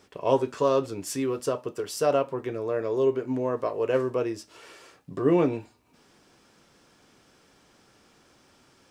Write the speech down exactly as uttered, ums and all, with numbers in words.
to all the clubs and see what's up with their setup. We're going to learn a little bit more about what everybody's brewing